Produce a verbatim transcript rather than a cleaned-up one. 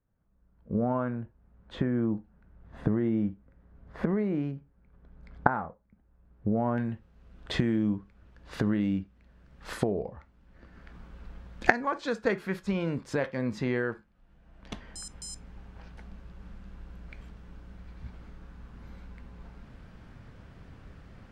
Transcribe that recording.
One, two, three, three, out. One, two, three, four. And let's just take fifteen seconds here.